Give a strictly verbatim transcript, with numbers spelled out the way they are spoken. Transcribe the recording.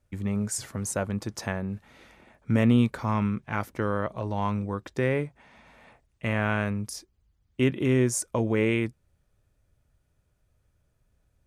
evenings from seven to ten. Many come after a long workday, and it is a way